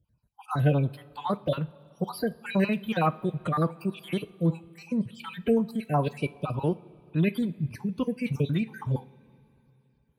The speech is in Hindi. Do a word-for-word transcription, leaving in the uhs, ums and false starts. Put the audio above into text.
उदाहरण के तौर पर हो सकता है कि आपको काम के लिए उन तीन शर्टों की आवश्यकता हो, लेकिन जूतों की जल्दी न हो।